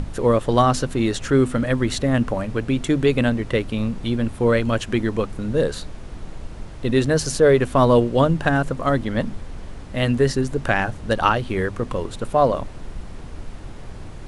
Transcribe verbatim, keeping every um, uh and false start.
or a philosophy is true from every standpoint would be too big an undertaking even for a much bigger book than this. It is necessary to follow one path of argument, and this is the path that I here propose to follow.